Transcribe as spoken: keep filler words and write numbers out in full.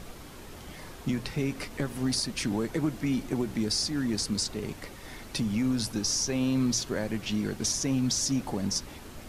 You take every situation. It would be it would be a serious mistake to use the same strategy or the same sequence